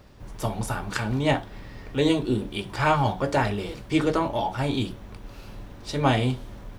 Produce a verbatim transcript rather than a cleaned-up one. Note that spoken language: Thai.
สองสามครั้งเนี่ยแล้วยังอื่นอีกค่าหอก็จ่ายเลทพี่ก็ต้องออกให้อีกใช่ไหม